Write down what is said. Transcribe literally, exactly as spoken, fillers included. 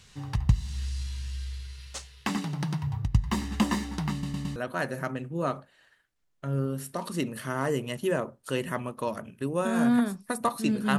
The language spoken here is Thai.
แล้วก็อาจจะทำเป็นพวกเออสต็อกสินค้าอย่างเงี้ยที่แบบเคยทำมาก่อนหรือว่าอ่าถ้าสต็อกอืมอืมสินค้า